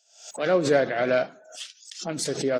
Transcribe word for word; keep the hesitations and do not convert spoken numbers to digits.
ولو زاد على خمسة